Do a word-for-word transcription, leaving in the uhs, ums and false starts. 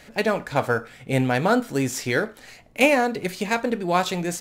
I don't cover in my monthlies here. And if you happen to be watching this